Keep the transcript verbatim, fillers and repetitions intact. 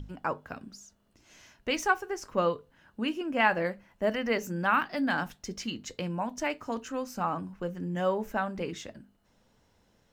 outcomes. Based off of this quote, we can gather that it is not enough to teach a multicultural song with no foundation.